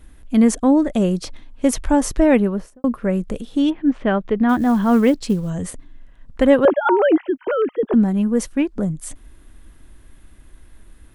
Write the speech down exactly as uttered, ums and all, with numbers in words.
In his old age, his prosperity was so great that he himself did not know how rich he was, but it was always supposed that the money was Friedland's.